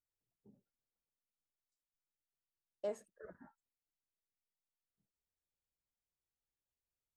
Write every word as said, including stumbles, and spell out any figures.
Es